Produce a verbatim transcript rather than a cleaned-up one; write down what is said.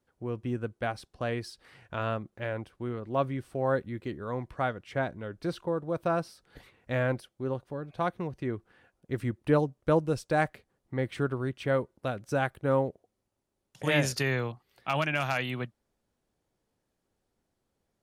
will be the best place, um, and we would love you for it. You get your own private chat in our Discord with us, and we look forward to talking with you. If you build build this deck, make sure to reach out, let Zach know. Please and, do. I want to know how you would